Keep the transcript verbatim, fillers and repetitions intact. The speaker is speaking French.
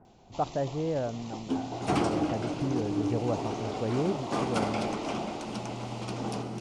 Partager euh, euh, vécu euh, de zéro à cinq cents foyers. Du coup, euh,